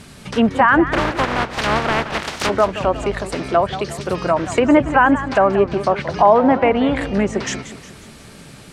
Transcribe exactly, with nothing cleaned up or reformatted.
Im Zentrum des Programms steht sicher das Entlastungsprogramm siebenundzwanzig. Da wird in fast allen Bereichen müssen